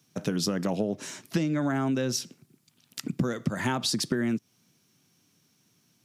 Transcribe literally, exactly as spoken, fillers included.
There's like a whole thing around this. Per- perhaps experience